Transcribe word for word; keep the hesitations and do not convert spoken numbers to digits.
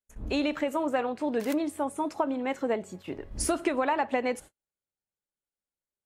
et il est présent aux alentours de deux mille cinq cents à trois mille mètres d'altitude. Sauf que voilà, la planète